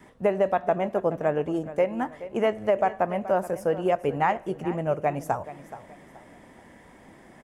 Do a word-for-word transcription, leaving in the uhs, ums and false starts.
del Departamento de Contraloría Interna y del Departamento de Asesoría Penal y Crimen Organizado.